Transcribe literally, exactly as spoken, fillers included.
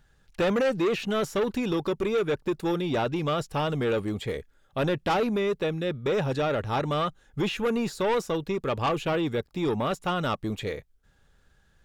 તેમણે દેશના સૌથી લોકપ્રિય વ્યક્તિત્વોની યાદીમાં સ્થાન મેળવ્યું છે અને ટાઈમે તેમને બે હજાર અઢારમાં વિશ્વની સો સૌથી પ્રભાવશાળી વ્યક્તિઓમાં સ્થાન આપ્યું છે.